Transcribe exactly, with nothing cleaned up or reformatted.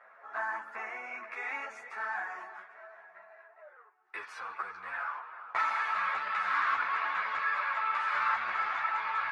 I think it's time. It's all good now.